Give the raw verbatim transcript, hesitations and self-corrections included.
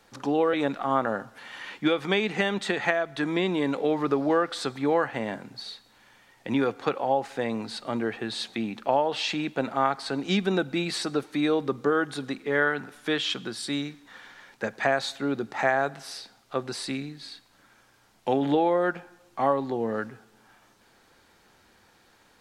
glory and honor. You have made him to have dominion over the works of your hands, and you have put all things under his feet, all sheep and oxen, even the beasts of the field, the birds of the air, and the fish of the sea that pass through the paths of the seas. O Lord, our Lord,